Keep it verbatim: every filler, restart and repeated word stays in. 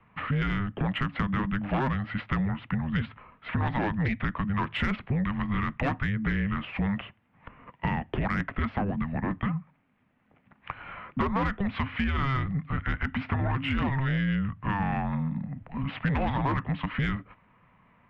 fie concepția de adecvare în sistemul spinozist. Spinoza admite că din acest punct de vedere toate ideile sunt uh, corecte sau adevărate, dar nu are cum să fie epistemologia lui uh, Spinoza, nu are cum să fie